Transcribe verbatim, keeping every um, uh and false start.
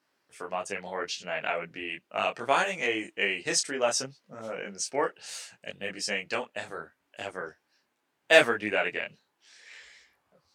for Matej Mohoric tonight, I would be uh, providing a, a history lesson uh, in the sport and maybe saying, don't ever, ever, ever do that again.